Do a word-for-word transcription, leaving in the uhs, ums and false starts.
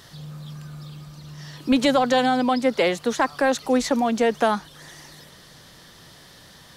Mi d'ordine a mangiare testo, sacca scuisa mangiata.